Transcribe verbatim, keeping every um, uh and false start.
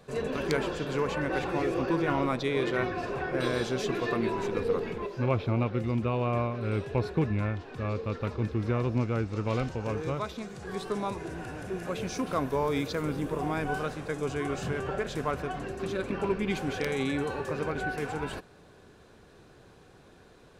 Trafiła się, przydarzyła się jakaś kontuzja, mam nadzieję, że, że szybko to mi wróci do zdrowia. No właśnie, ona wyglądała paskudnie, ta, ta, ta kontuzja. Rozmawiałeś z rywalem po walce? Właśnie, wiesz to mam, właśnie szukam go i chciałem z nim porozmawiać, bo z racji tego, że już po pierwszej walce też takim polubiliśmy się i okazywaliśmy sobie przede wszystkim